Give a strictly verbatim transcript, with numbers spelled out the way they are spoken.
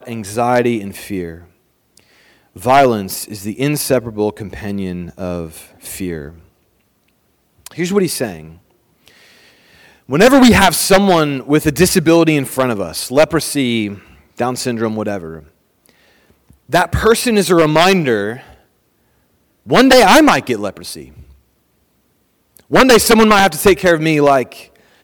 anxiety and fear. Violence is the inseparable companion of fear. Here's what he's saying. Whenever we have someone with a disability in front of us, leprosy, Down syndrome, whatever, that person is a reminder, one day I might get leprosy. One day someone might have to take care of me like